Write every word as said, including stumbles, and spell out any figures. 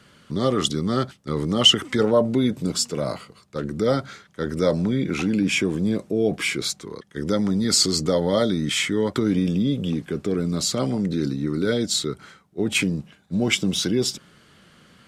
Она рождена в наших первобытных страхах, тогда, когда мы жили еще вне общества, когда мы не создавали еще той религии, которая на самом деле является очень мощным средством.